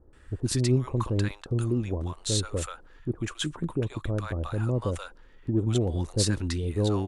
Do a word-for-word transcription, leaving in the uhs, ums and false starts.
The sitting room contained only one sofa, which was frequently occupied by her mother, who was more than seventy years old.